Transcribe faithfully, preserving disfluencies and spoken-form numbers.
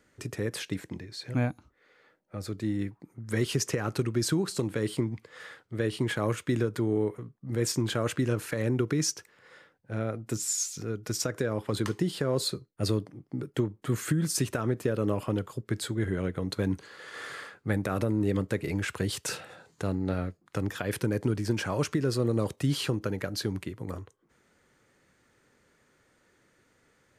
identitätsstiftend ist. Ja. Ja. Also die, welches Theater du besuchst und welchen, welchen Schauspieler du, wessen Schauspieler-Fan du bist, äh, das, das sagt ja auch was über dich aus. Also du, du fühlst dich damit ja dann auch einer Gruppe zugehörig. Und wenn, wenn da dann jemand dagegen spricht, dann, äh, dann greift er nicht nur diesen Schauspieler, sondern auch dich und deine ganze Umgebung an.